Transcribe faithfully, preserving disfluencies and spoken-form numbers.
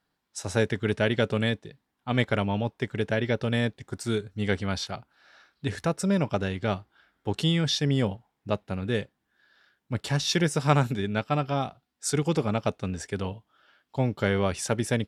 支えてくれてありがとねって、雨から守ってくれてありがとねって靴磨きました。で、ふたつめの課題が募金をしてみようだったので、まあ、キャッシュレス派なんでなかなかすることがなかったんですけど、今回は久々に